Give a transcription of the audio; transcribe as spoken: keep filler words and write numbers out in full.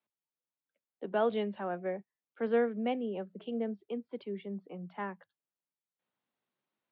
The Belgians, however, preserved many of the kingdom's institutions intact.